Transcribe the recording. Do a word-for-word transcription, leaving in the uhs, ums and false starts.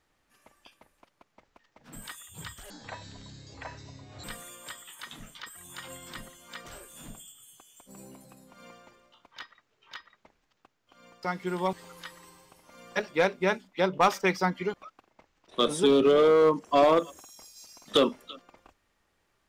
seksen kilo bas. Gel gel gel gel bas seksen kilo. Basıyorum. Attım.